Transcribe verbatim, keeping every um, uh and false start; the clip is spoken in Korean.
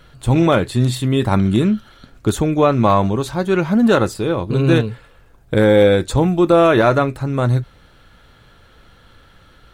정말 진심이 담긴 그 송구한 마음으로 사죄를 하는 줄 알았어요. 그런데 음. 에, 전부 다 야당 탓만 했고